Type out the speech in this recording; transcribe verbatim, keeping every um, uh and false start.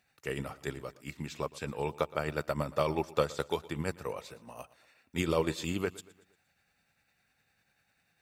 Keinahtelivat ihmislapsen olkapäillä tämän tallustaessa kohti metroasemaa. Niillä oli siivet